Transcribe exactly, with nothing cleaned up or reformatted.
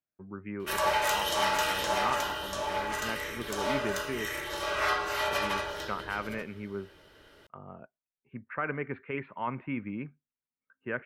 review if it's complimentary or not complimentary. You can actually look at what you did too. He was not having it, and he was uh, he tried to make his case on T V. He actually